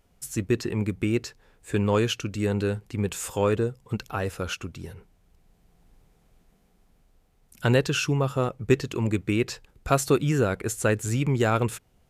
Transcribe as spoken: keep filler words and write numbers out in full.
Sie bitte im Gebet für neue Studierende, die mit Freude und Eifer studieren. Annette Schumacher bittet um Gebet. Pastor Isaac ist seit sieben Jahren